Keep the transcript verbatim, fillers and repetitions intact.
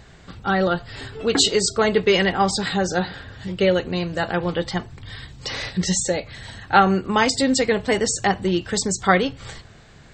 Isla, which is going to be, and it also has a, a Gaelic name that I won't attempt to say. Um, my students are going to play this at the Christmas party.